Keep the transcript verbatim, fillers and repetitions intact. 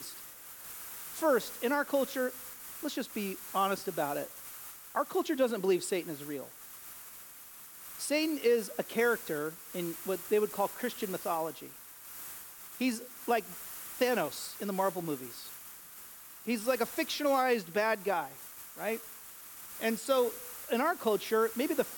First, in our culture, let's just be honest about it. Our culture doesn't believe Satan is real. Satan is a character in what they would call Christian mythology. He's like Thanos in the Marvel movies. He's like a fictionalized bad guy, right? And so in our culture, maybe the